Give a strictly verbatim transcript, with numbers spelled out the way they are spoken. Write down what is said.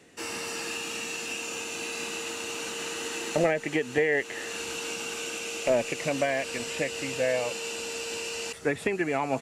I'm gonna have to get Derek uh, to come back and check these out. They seem to be almost